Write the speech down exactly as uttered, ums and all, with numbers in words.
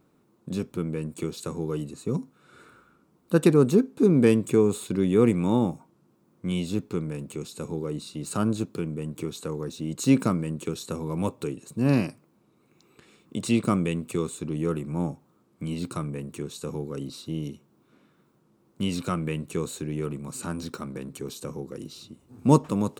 じゅっぷん勉強した方がいいですよ。だけどじゅっぷん勉強するよりもにじゅっぷん勉強した方がいいし、さんじゅっぷん勉強した方がいいし、いちじかん勉強した方がもっといいですね。いちじかん勉強するよりもにじかん勉強した方がいいし、にじかん勉強するよりもさんじかん勉強した方がいいし、もっともっ